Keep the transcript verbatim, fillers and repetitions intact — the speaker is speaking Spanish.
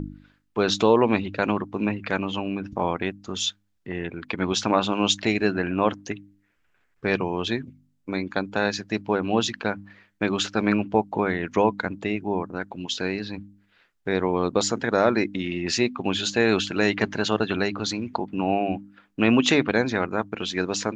Pues todo lo mexicano, grupos mexicanos son mis favoritos. El que me gusta más son los Tigres del Norte, pero sí, me encanta ese tipo de música. Me gusta también un poco el rock antiguo, ¿verdad? Como usted dice, pero es bastante agradable. Y sí, como dice usted, usted le dedica tres horas, yo le dedico cinco. No, no hay mucha diferencia, ¿verdad? Pero sí es bastante.